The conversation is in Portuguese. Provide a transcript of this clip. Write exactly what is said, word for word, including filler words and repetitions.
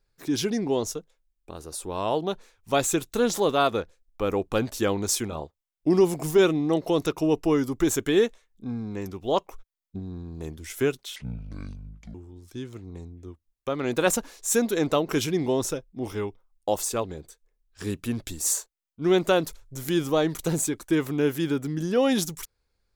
que a geringonça, paz à sua alma, vai ser transladada para o Panteão Nacional. O novo governo não conta com o apoio do P C P, nem do Bloco, nem dos Verdes, nem do Livre, nem do... Bem, mas não interessa, sendo então que a geringonça morreu oficialmente. Rip in peace. No entanto, devido à importância que teve na vida de milhões de portugueses,